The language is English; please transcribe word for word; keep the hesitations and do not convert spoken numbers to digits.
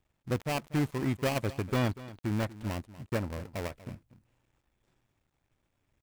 The top two for each office advanced to next month's general election.